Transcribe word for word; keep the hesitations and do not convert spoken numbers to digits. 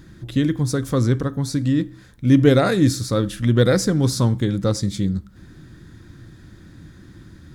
o que ele consegue fazer pra conseguir liberar isso, sabe? Tipo, liberar essa emoção que ele tá sentindo.